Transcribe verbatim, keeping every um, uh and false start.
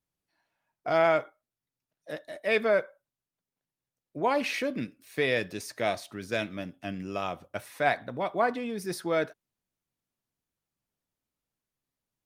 Uh, Ava, why shouldn't fear, disgust, resentment, and love affect? Why, why do you use this word